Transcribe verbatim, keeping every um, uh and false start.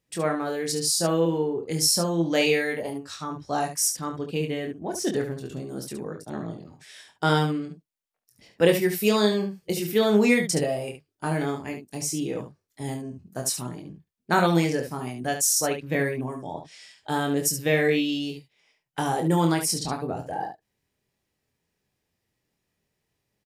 to our mothers is so is so layered and complex, complicated. What's the difference between those two words? I don't really know. Um, but if you're feeling if you're feeling weird today, I don't know. I, I see you, and that's fine. Not only is it fine, that's like very normal. Um, it's very uh, no one likes to talk about that.